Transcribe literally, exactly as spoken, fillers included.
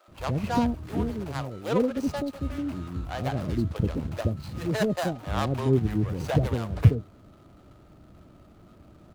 Jump shot? You won't even have a little bit of sense with me? I gotta at least put you on the bench. And I'm moving you for a second round pick.